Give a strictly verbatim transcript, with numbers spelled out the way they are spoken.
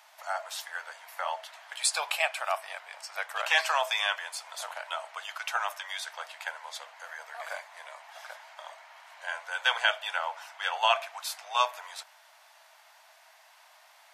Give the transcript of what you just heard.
atmosphere that you felt. But you still can't turn off the ambience, is that correct? You can't turn off the ambience in this okay. one, no. But you could turn off the music like you can in most of every other okay. game, you know. Okay. Um, and then, then we had, you know, we had a lot of people who just loved the music.